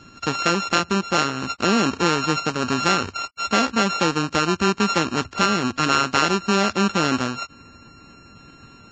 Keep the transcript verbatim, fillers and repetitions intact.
For show-stopping flavors and irresistible desserts, start by saving thirty-three percent with Karen on our body care and candles.